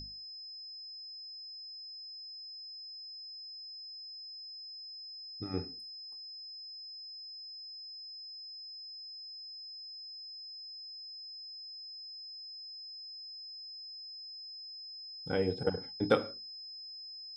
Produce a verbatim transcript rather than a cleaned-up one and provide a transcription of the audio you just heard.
مم. ايوه تمام. انت